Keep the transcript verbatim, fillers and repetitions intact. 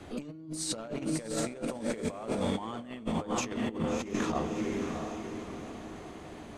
इन सारी कैफियतों के बाद माँ ने बच्चे को देखा।